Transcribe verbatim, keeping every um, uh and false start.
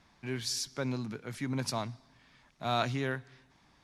to spend a, little bit, a few minutes on uh, here